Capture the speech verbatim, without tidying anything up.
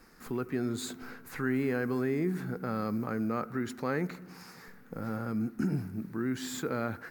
Philippians three, I believe. Um, I'm not Bruce Plank. Um, Bruce uh,